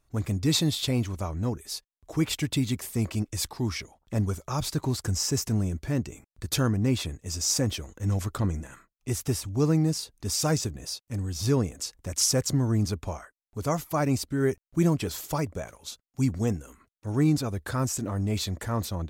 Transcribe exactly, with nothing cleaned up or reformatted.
When conditions change without notice, quick strategic thinking is crucial. And with obstacles consistently impending, determination is essential in overcoming them. It's this willingness, decisiveness, and resilience that sets Marines apart. With our fighting spirit, we don't just fight battles, we win them. Marines are the constant our nation counts on to